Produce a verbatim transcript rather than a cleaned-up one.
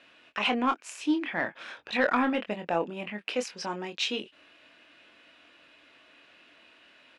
I had not seen her, but her arm had been about me and her kiss was on my cheek.